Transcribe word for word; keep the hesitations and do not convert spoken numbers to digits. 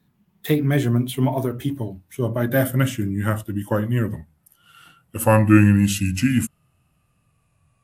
take measurements from other people. So by definition, you have to be quite near them. If I'm doing an E C G,